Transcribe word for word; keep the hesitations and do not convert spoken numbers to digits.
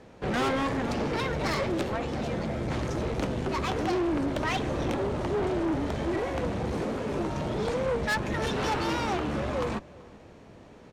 No, no, no. Play with that. Right here. The exit right here. How can we get in?